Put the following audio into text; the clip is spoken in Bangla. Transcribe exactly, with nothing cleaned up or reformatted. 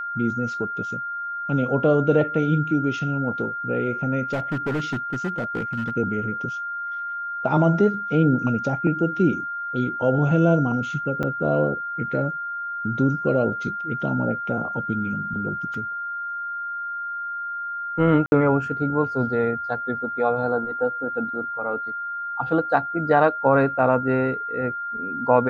বিজনেস করতেছে, মানে ওটা ওদের একটা ইনকিউবেশনের মতো, এখানে চাকরি করে শিখতেছে, তারপর এখান থেকে বের হইতেছে। তা আমাদের এই মানে চাকরির প্রতি এই অবহেলার মানসিকতাটাও এটা দূর করা উচিত, এটা আমার একটা অপিনিয়ন বলতে চাই। হম তুমি অবশ্যই ঠিক বলছো যে চাকরির প্রতি অবহেলা যেটা আছে এটা দূর করা উচিত। আসলে চাকরি যারা করে তারা যে গভর্নমেন্ট